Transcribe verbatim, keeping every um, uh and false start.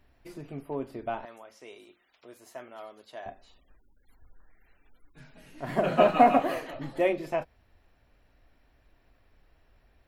Looking forward to about N Y C was the seminar on the church. You don't just have